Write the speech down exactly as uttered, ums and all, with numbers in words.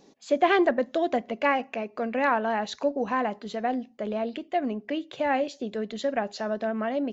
See tähendab, et toodete käekäik on reaalajas kogu hääletuse vältel jälgitav ning kõik hea Eesti toidusõbrad saavad oma lemmik